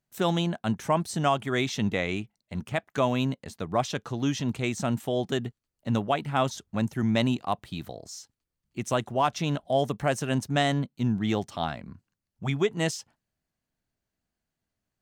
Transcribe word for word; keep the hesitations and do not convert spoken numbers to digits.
filming on Trump's Inauguration Day and kept going as the Russia collusion case unfolded and the White House went through many upheavals. It's like watching All the President's Men in real time. We witness